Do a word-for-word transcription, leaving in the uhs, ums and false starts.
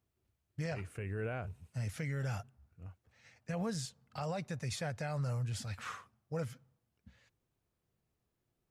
Yeah. They figure it out. They figure it out. Yeah. That was, I like that they sat down though and just like, what if,